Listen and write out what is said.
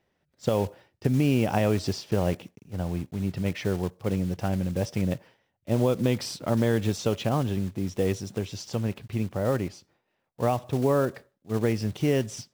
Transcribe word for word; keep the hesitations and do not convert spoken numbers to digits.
So to me, I always just feel like, you know, we, we need to make sure we're putting in the time and investing in it. And what makes our marriages so challenging these days is there's just so many competing priorities. We're off to work, we're raising kids,